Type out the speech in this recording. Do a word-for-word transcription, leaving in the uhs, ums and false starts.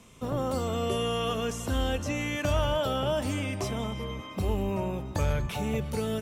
साजी रही छ मो पाखे।